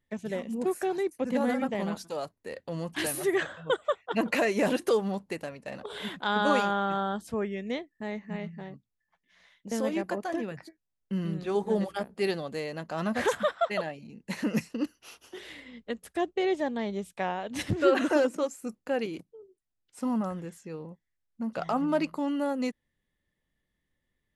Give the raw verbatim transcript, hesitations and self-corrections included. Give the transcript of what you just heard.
それストーカーの一歩手前みたいな。この人はって思っちゃいますけどなんかやると思ってたみたいな。ああ、そういうね。はいはいはい。うん、そういう方には、うん、情報をもらってるので、なんかあながち使ってない。使ってるじゃないですか。そう、そうすっかり。そうなんですよ。なんかあんまりこんなネッ